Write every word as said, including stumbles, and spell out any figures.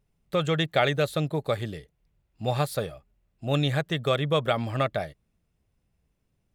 ହାତଯୋଡ଼ି କାଳିଦାସଙ୍କୁ କହିଲେ, ମହାଶୟ, ମୁଁ ନିହାତି ଗରିବ ବ୍ରାହ୍ମଣଟାଏ ।